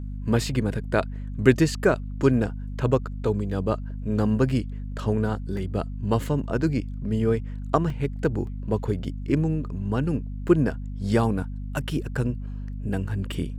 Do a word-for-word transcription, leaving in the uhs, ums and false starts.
ꯃꯁꯤꯒꯤ ꯃꯊꯛꯇ ꯕ꯭ꯔꯤꯇꯤꯁꯀ ꯄꯨꯟꯅ ꯊꯕꯛ ꯇꯧꯃꯤꯟꯅꯕ ꯉꯝꯕꯒꯤ ꯊꯧꯅꯥ ꯂꯩꯕ ꯃꯐꯝ ꯑꯗꯨꯒꯤ ꯃꯤꯑꯣꯏ ꯑꯃꯍꯦꯛꯇꯕꯨ ꯃꯈꯣꯏꯒꯤ ꯏꯃꯨꯡ ꯃꯅꯨꯡ ꯄꯨꯟꯅ ꯌꯥꯎꯅ ꯑꯀꯤ ꯑꯈꯪ ꯅꯪꯍꯟꯈꯤ꯫